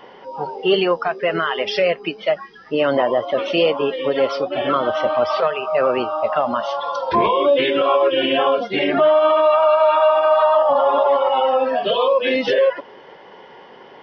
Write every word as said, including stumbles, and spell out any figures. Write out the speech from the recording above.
ili u kakve male šerpice i onda da se ocijedi, bude super, malo se posoli, evo vidite, kao masno.